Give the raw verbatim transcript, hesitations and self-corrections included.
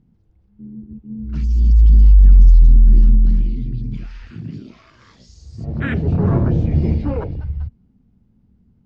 Así es que sacamos un plan para eliminarlas. ¡Eso solo ha sido yo!